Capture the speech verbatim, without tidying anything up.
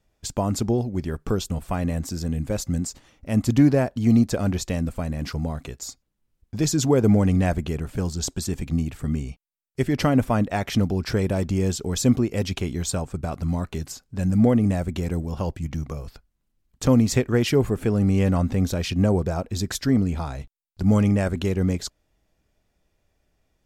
responsible with your personal finances and investments, and to do that, you need to understand the financial markets. This is where the Morning Navigator fills a specific need for me. If you're trying to find actionable trade ideas or simply educate yourself about the markets, then the Morning Navigator will help you do both. Tony's hit ratio for filling me in on things I should know about is extremely high. The Morning Navigator makes